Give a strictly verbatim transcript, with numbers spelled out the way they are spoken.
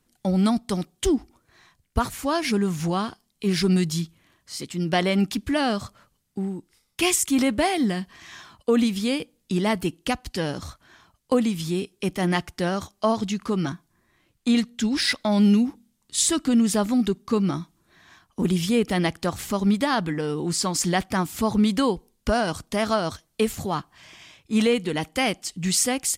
On entend tout. Parfois, je le vois et je me dis « c'est une baleine qui pleure » ou « qu'est-ce qu'il est belle !» Olivier, il a des capteurs. Olivier est un acteur hors du commun. Il touche en nous ce que nous avons de commun. Olivier est un acteur formidable, au sens latin formido, peur, terreur, effroi. Il est de la tête, du sexe